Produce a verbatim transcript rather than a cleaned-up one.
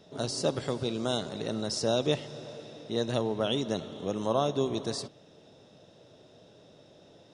السبح في الماء، لأن السابح يذهب بعيدا، والمراد بتسبيح